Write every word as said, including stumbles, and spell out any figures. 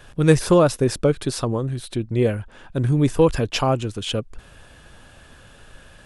When they saw us, they spoke to someone who stood near, and whom we thought had charge of the ship.